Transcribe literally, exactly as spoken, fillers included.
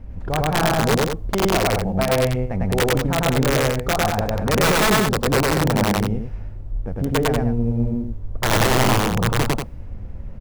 ก็ถ้าสมมติพี่ปล่อยผมไปแต่งตัวกินข้าวตอนนี้เลยก็อาจจะไม่ได้ต้องจบไปเลยขนาดนี้แต่พี่ก็ยัง